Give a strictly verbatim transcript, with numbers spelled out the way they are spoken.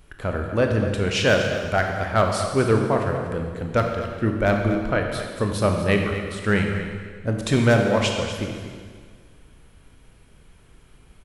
Cutter led him to a shed at the back of the house, whither water had been conducted through bamboo pipes from some neighboring stream, and the two men washed their feet.